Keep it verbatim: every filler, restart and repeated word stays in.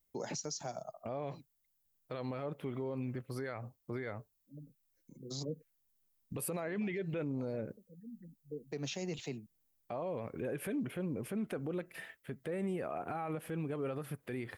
واحساسها اه، رهيب. لما هارت والجون دي فظيعه فظيعه. بالظبط. بس انا هم عاجبني جدا. ب- بمشاهد الفيلم. اه الفيلم الفيلم الفيلم انت بقول لك في التاني اعلى فيلم جاب ايرادات في التاريخ.